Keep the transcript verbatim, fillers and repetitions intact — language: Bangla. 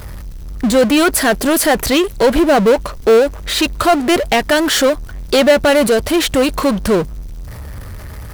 যদিও ছাত্রছাত্রী, অভিভাবক ও শিক্ষকদের একাংশ এ ব্যাপারে যথেষ্টই ক্ষুব্ধ।